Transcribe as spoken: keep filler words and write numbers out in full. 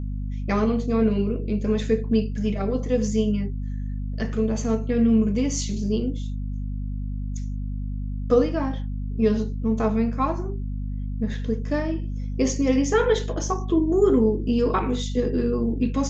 Ela não tinha o número, então, mas foi comigo pedir à outra vizinha a perguntar se ela tinha o número desses vizinhos para ligar. E eles não estavam em casa, eu expliquei. E a senhora disse: Ah, mas salto o muro. E eu: Ah, mas eu, eu, e posso